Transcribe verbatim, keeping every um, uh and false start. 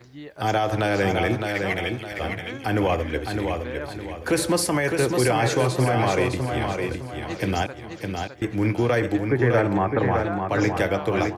ആരാധനാലയങ്ങളിൽ അനുവാദം അനുവാദം ക്രിസ്മസ് സമയത്ത് ഒരു ആശ്വാസമായി മാറിയിരിക്കുകയാണ്. എന്നാൽ എന്നാൽ മുൻകൂറായി ബുക്ക് ചെയ്താൽ മാത്രമാണ് പള്ളിക്കകത്തുള്ള